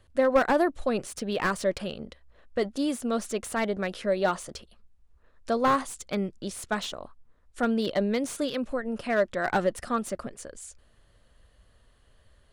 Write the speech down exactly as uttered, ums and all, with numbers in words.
There were other points to be ascertained, but these most excited my curiosity. The last and especial, from the immensely important character of its consequences.